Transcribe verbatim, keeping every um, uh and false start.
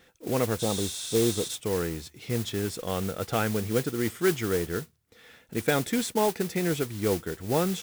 One of our family's favorite stories hinges on a time when he went to the refrigerator and he found two small containers of yogurt. One